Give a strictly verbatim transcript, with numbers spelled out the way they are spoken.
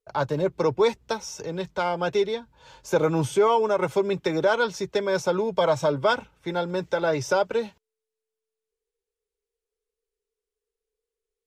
a tener propuestas en esta materia. Se renunció a una reforma integral al sistema de salud para salvar finalmente a las ISAPRES.